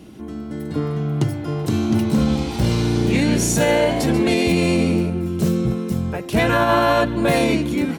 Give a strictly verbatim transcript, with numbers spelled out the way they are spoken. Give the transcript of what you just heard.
You said to me, I cannot make you